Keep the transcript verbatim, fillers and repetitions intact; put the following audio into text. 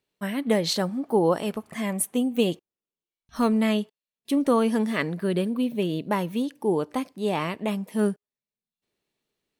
hóa đời sống của Epoch Times tiếng Việt. Hôm nay, chúng tôi hân hạnh gửi đến quý vị bài viết của tác giả Đan Thư.